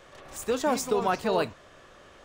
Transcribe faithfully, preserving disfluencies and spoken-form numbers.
Still trying to steal my kill like